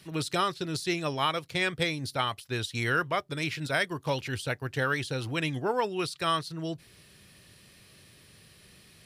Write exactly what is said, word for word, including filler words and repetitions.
Wisconsin is seeing a lot of campaign stops this year, but the nation's agriculture secretary says winning rural Wisconsin will